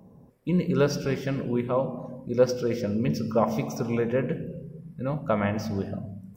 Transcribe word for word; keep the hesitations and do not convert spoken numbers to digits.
In illustration we have illustration means graphics related you know commands we have.